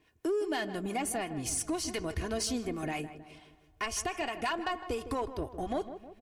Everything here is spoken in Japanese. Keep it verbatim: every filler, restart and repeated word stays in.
ウーマンの皆さんに少しでも楽しんでもらい、明日から頑張っていこうと思